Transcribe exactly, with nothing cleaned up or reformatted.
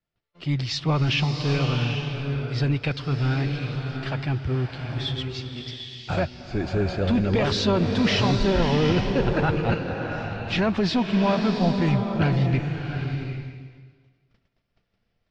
qui est l'histoire d'un chanteur euh, des années quatre-vingts qui craque un peu, qui veut se suicider. Enfin, ah, c'est, c'est, c'est toute personne, tout chanteur, euh, j'ai l'impression qu'ils m'ont un peu pompé ma vie.